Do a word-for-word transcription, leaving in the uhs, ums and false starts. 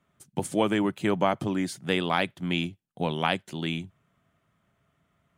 before they were killed by police, they liked me or liked Lee.